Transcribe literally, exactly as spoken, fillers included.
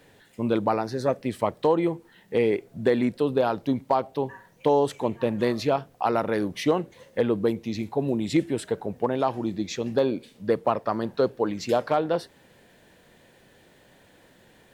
donde el balance es satisfactorio, eh, delitos de alto impacto, todos con tendencia a la reducción en los veinticinco municipios que componen la jurisdicción del Departamento de Policía Caldas.